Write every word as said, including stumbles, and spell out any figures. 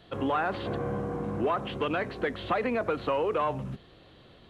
At last, watch the next exciting episode of